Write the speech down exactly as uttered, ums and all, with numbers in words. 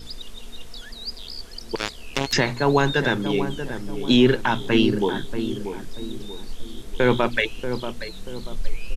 O sea, es que aguanta también ir a paintball. Pero para paintball, pero para paintball, pero para paintball.